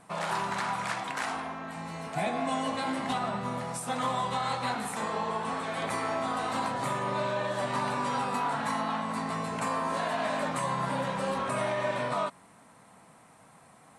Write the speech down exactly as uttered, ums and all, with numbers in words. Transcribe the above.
E mo cantare sta nuova canzone,